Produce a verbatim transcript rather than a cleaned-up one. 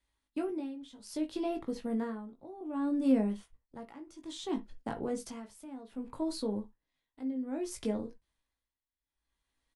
Your name shall circulate with renown all round the earth, like unto the ship that was to have sailed from Corsor, and in Roeskilde